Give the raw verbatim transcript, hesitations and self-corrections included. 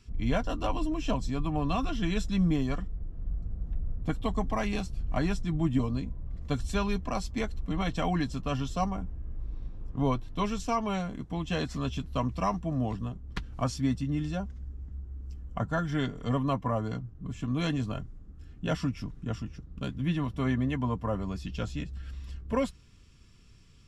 И я тогда возмущался. Я думал, надо же, если Мейер, так только проезд. А если Буденный, так целый проспект. Понимаете, а улица та же самая. Вот, то же самое. И получается, значит, там Трампу можно, а Свете нельзя. А как же равноправие? В общем, ну я не знаю. Я шучу, я шучу. Видимо, в то время не было правила, сейчас есть. Просто